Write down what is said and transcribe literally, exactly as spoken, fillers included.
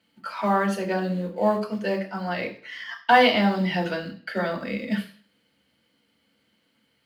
cards, I got a new oracle deck, I'm like, I am in heaven currently.